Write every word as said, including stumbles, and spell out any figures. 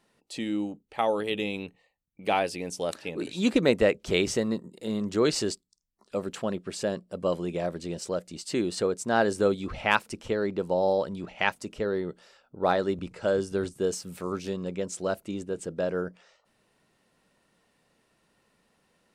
to power hitting guys against left-handers. You could make that case, and, and Joyce is over twenty percent above league average against lefties too. So it's not as though you have to carry Duvall and you have to carry Riley because there's this version against lefties that's a better.